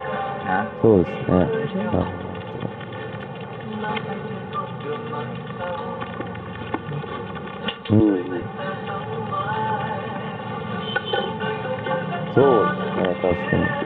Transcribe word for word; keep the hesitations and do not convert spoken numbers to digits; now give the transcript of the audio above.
そうですね。うん。そうですね、確かに。